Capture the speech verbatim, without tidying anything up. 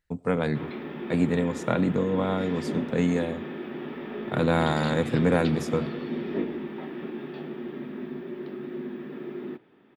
comprar algo. Aquí tenemos sal y todo va, y consulta ahí a, a la enfermera del mesón.